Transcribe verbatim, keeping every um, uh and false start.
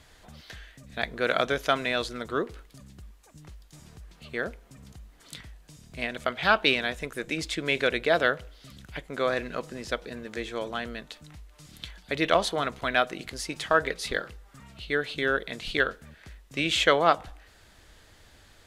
And I can go to other thumbnails in the group here. And if I'm happy and I think that these two may go together, I can go ahead and open these up in the visual alignment. I did also want to point out that you can see targets here, here, here, and here. These show up